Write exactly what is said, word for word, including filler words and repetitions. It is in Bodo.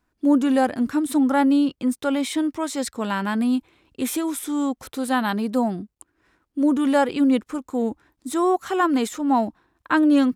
मडुलार ओंखाम संग्रानि इनस्टलेशन प्रसेसखौ लानानै एसे उसु खुथु जानानै दं। मडुलार इउनिटफोरखौ ज' खालामनाय समाव आंनि